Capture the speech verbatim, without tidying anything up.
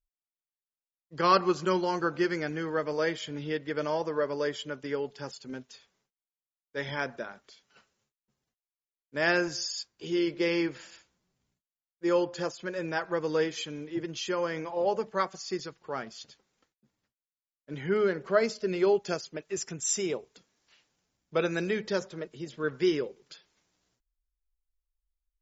God was no longer giving a new revelation. He had given all the revelation of the Old Testament. They had that. And as He gave the Old Testament in that revelation, even showing all the prophecies of Christ, and who in Christ in the Old Testament is concealed, but in the New Testament He's revealed.